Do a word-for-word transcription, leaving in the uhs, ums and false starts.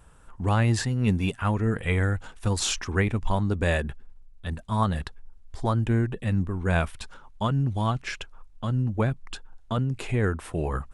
rising in the outer air, fell straight upon the bed, and on it, plundered and bereft, unwatched, unwept, uncared for,